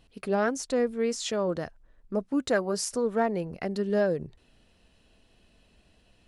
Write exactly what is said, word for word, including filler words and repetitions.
He glanced over his shoulder. Maputa was still running and alone.